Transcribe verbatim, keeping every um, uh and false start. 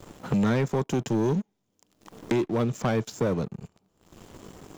nine four two two, eight one five seven.